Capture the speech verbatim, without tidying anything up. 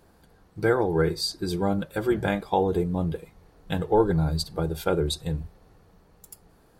Barrel Race is run every Bank Holiday Monday and organised by the Feathers Inn.